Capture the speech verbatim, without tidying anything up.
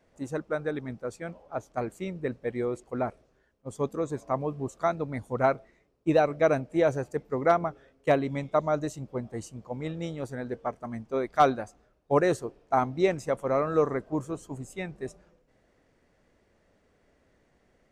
Garantiza el plan de alimentación hasta el fin del periodo escolar. Nosotros estamos buscando mejorar y dar garantías a este programa que alimenta a más de cincuenta y cinco mil niños en el departamento de Caldas. Por eso también se aforaron los recursos suficientes